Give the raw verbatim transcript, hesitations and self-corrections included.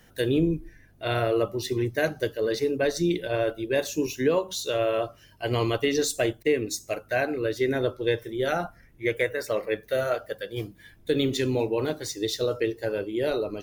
Tenim eh, la possibilitat de que la gent vagi a diversos llocs eh, en el mateix espai-temps. Per tant, la gent ha de poder triar i aquest és el repte que tenim. Tenim gent molt bona que s'hi deixa la pell cada dia. La